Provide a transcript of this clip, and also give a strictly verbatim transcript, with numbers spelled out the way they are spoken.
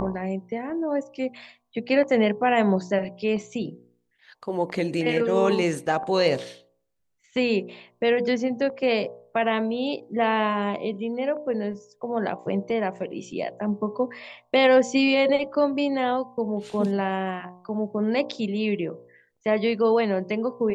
la gente, ah, no, es que yo quiero tener para demostrar que sí, Como que el dinero pero les da poder. sí, pero yo siento que para mí la, el dinero pues no es como la fuente de la felicidad tampoco, pero sí viene combinado como con la, como con un equilibrio. O sea, yo digo, bueno, tengo